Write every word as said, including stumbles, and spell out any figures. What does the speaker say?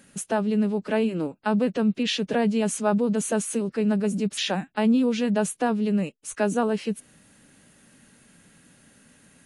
поставлены в Украину. Об этом пишет Радио Свобода со ссылкой на Госдеп США. Они уже доставлены, сказал офицер.